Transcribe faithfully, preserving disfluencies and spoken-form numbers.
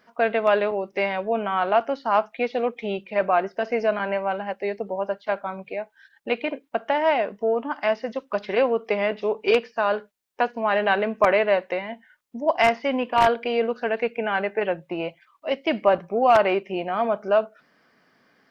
करने वाले होते हैं, वो नाला तो साफ किए, चलो ठीक है, बारिश का सीजन आने वाला है तो ये तो बहुत अच्छा काम किया। लेकिन पता है वो ना ऐसे जो कचरे होते हैं जो एक साल तक हमारे नाले में पड़े रहते हैं, वो ऐसे निकाल के ये लोग सड़क के किनारे पे रख दिए, और इतनी बदबू आ रही थी ना, मतलब